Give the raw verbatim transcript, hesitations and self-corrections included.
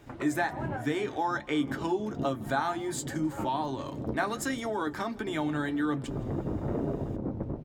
is that they are a code of values to follow. Now let's say you're a company owner and you're ob-